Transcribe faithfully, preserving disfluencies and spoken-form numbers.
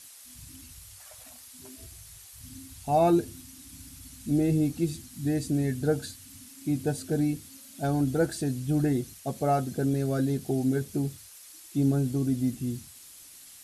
हाल में ही किस देश ने ड्रग्स की तस्करी एवं ड्रग्स से जुड़े अपराध करने वाले को मृत्यु की मंजूरी दी थी?